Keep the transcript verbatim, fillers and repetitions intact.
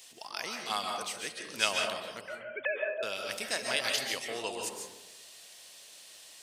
Why? Um, That's ridiculous. No, I don't. Uh, I think that might actually be a holdover.